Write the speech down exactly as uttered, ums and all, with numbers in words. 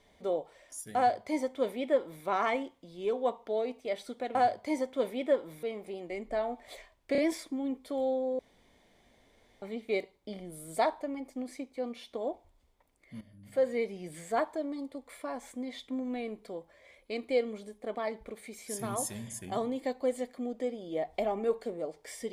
Uh, tens a tua vida, vai e eu apoio-te, és super... Uh, tens a tua vida, bem-vinda. Então, penso muito a viver exatamente no sítio onde estou, uhum. fazer exatamente o que faço neste momento em termos de trabalho profissional. Sim, sim, sim. A única coisa que mudaria era o meu cabelo, que seria